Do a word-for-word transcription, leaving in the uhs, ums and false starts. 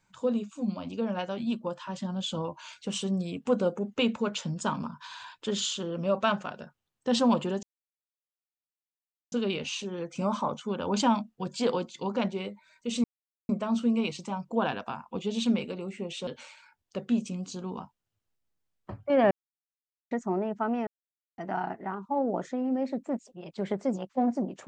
脱离父母，一个人来到异国他乡的时候，就是你不得不被迫成长嘛，这是没有办法的。但是我觉得这个也是挺有好处的。我想，我记我我感觉就是你当初应该也是这样过来的吧？我觉得这是每个留学生的必经之路啊。对的，是从那方面来的。然后我是因为是自己，就是自己供自己出。